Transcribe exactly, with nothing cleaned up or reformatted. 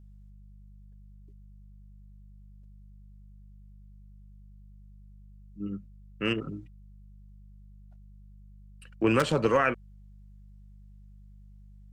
مم. مم. والمشهد الرائع